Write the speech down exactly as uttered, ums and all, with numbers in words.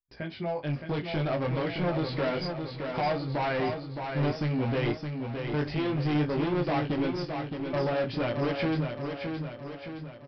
Intentional infliction of emotional distress caused by missing the date. For T M Z, the legal documents allege that Richard